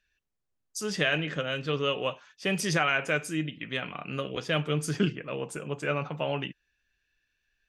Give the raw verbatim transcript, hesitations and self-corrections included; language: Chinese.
之前你可能就是我先记下来再自己理一遍嘛，那我现在不用自己理了，我直接我直接让他帮我理。